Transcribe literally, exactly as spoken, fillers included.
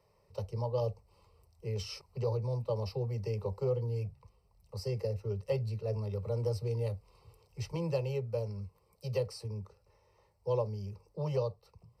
ki magát, és ugye, ahogy mondtam, a Sóvidék, a környék, a Székelyföld egyik legnagyobb rendezvénye, és minden évben igyekszünk valami újat,